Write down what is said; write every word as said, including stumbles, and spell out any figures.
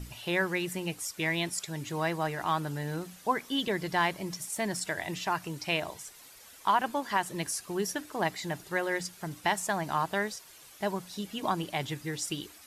hair-raising experience to enjoy while you're on the move, or eager to dive into sinister and shocking tales, Audible has an exclusive collection of thrillers from best-selling authors that will keep you on the edge of your seat.